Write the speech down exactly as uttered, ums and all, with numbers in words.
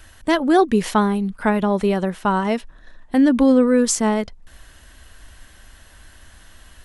"That will be fine," cried all the other five, and the Boolooroo said,